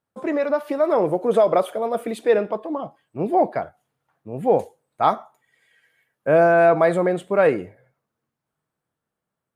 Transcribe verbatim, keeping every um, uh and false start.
o primeiro da fila, não. Não vou cruzar o braço e ficar lá na fila esperando para tomar. Não vou, cara. Não vou, tá? Uh, mais ou menos por aí.